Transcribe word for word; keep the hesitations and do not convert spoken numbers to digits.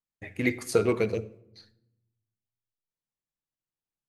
احكي لي قصة لوكا ده.